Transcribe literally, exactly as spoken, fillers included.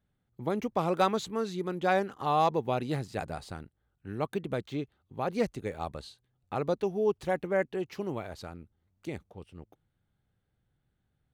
وۄنۍ چھُ پہلگامس منٛز یِمن جاین آب واریاہ زیادٕ آسان لۄکٕٹۍ بچہٕ واریاہ تہِ گٔیہِ آبس البتہٕ ہُہ تھٕرٮ۪ٹ وٮ۪ٹ چھُنہٕ وۄنۍ آسان کینٛہہ کھوژنُک۔